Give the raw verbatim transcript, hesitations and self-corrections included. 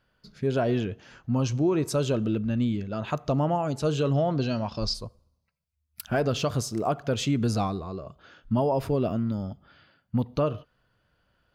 فيرجع يجري ومجبور يتسجل باللبنانية لأن حتى ما معه يتسجل هون بجامعة خاصة. هيدا الشخص الأكتر شيء بزعل على موقفه لأنه مضطر.